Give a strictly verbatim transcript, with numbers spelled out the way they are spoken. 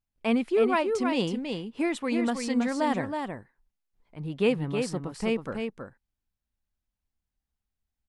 And if you, and write, if you to, write me, to me, here's where here's you must, where send, you your must send your letter. And he gave, and him, he gave a him a slip of paper. paper.